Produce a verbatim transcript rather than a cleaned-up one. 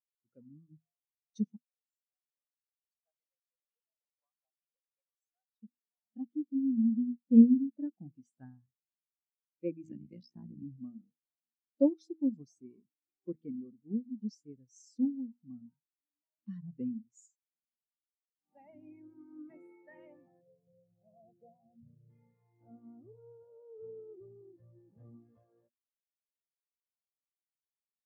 O caminho te para quem tem o mundo inteiro para conquistar. Feliz aniversário, minha irmã. Torço por você, porque me orgulho de ser a sua irmã. Parabéns.